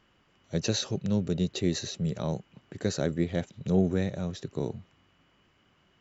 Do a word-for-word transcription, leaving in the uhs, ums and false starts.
I just hope nobody chases me out because I will have nowhere else to go